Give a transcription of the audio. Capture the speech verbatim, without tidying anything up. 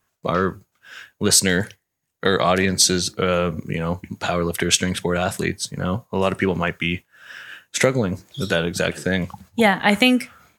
our listener or audience is, uh, you know, powerlifters, strength sport athletes. You know, a lot of people might be struggling with that exact thing. Yeah, I think